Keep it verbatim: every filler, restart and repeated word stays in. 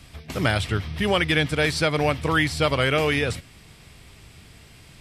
the master. If you want to get in today, seven one three, seven eight zero, E S P N.